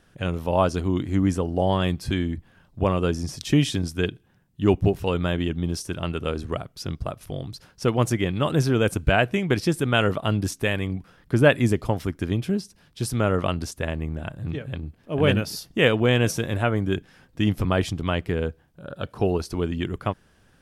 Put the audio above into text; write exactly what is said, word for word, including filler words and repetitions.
an advisor who who is aligned to one of those institutions, that your portfolio may be administered under those wraps and platforms. So once again, not necessarily that's a bad thing, but it's just a matter of understanding, because that is a conflict of interest, just a matter of understanding that. And, yeah. and awareness. And then, yeah, awareness and having the, the information to make a, a call as to whether you're comfortable.